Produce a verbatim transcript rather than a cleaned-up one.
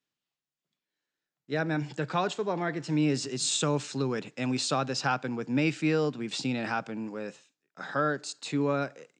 Yeah, man, the college football market to me is is so fluid. And we saw this happen with Mayfield. We've seen it happen with Hurts, Tua.